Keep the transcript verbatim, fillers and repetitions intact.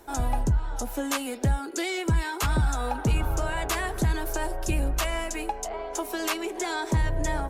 Hopefully you don't leave on your own. Before I die, I'm tryna fuck you, baby. Hopefully we don't have no